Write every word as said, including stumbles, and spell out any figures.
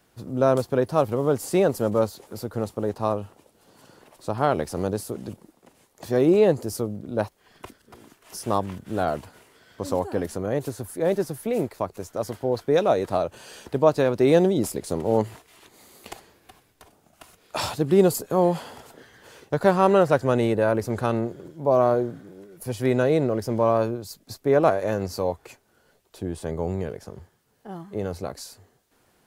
Lära mig spela gitarr, för det var väldigt sent som jag började så kunna spela gitarr så här liksom. Men det är så, det, för jag är inte så lätt snabblärd på saker liksom. Jag är inte så, jag är inte så flink faktiskt, alltså på att spela gitarr. Det är bara att jag är väldigt envis liksom. Och det blir något, ja, jag kan hamna i en slags mani där jag liksom kan bara försvinna in och liksom bara spela en sak tusen gånger liksom. Ja. I någon slags